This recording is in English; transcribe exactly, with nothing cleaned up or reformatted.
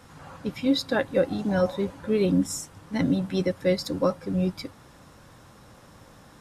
If you start your emails with greetings, let me be the first to welcome you to